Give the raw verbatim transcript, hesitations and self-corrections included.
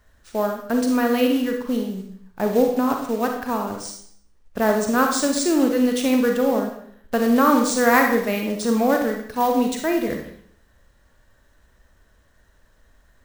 For unto my lady your queen I wot not for what cause. But I was not so soon within the chamber door, but anon Sir Agravaine and Sir Mordred called me traitor,